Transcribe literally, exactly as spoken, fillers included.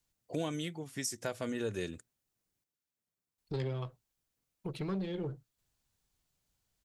com um amigo visitar a família dele. Legal. Pô, que maneiro.